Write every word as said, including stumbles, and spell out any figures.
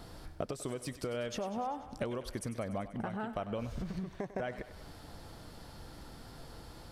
A to sú veci, ktoré... Čoho? Európskej centrálnej banky, banky, pardon. Tak